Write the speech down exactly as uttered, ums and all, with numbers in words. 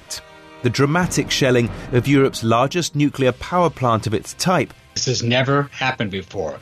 The dramatic shelling of Europe's largest nuclear power plant of its type. This has never happened before.